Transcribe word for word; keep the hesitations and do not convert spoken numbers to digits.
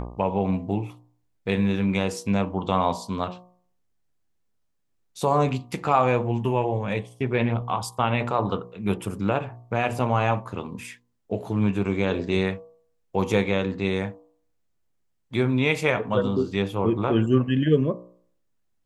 Babamı bul. Ben dedim gelsinler buradan alsınlar. Sonra gitti kahve buldu babamı etti beni hastaneye kaldır götürdüler. Meğersem ayağım kırılmış. Okul müdürü geldi. Hoca geldi. Diyorum niye şey Hocam yapmadınız bu diye ö- sordular. özür diliyor mu?